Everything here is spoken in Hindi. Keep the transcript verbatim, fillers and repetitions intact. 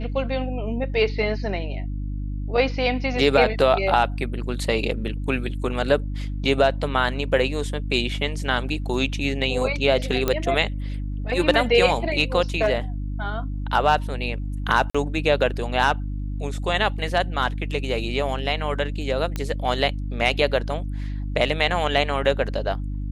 बिल्कुल भी उनमें पेशेंस नहीं है। वही सेम चीज ये बात तो आपकी बिल्कुल सही है, बिल्कुल बिल्कुल मतलब ये बात तो माननी पड़ेगी, उसमें पेशेंस नाम की कोई चीज नहीं होती है आजकल के बच्चों में। क्यों बताऊं क्यों? एक और चीज है, अब आप सुनिए, आप लोग भी क्या करते होंगे, आप उसको है ना अपने साथ मार्केट लेके जाइए। ये ऑनलाइन ऑर्डर की जगह, जैसे ऑनलाइन मैं क्या करता हूँ, पहले मैं ना ऑनलाइन ऑर्डर करता था,